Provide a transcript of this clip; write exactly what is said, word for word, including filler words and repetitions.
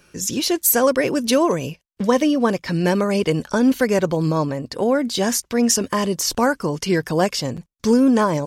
you should celebrate with jewelry. Whether you want to commemorate an unforgettable moment or just bring some added sparkle to your collection, Blue Nile